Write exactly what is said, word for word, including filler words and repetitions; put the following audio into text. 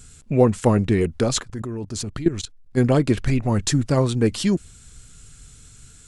One fine day at dusk, the girl disappears, and I get paid my two thousand A Q.